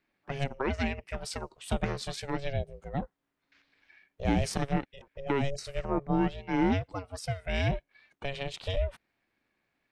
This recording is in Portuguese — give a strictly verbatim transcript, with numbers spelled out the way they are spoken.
Imagina mais ainda porque você não sabe raciocinar direito, entendeu? E aí isso vira, e aí isso vira uma bola de neve. Quando você vê, tem gente que